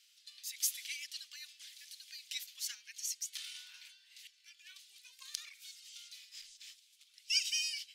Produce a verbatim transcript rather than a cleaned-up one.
sixty K? Ito na ba yung, ito na ba yung gift mo sa akin sa sixty K, par? Nandiyan mo na, par!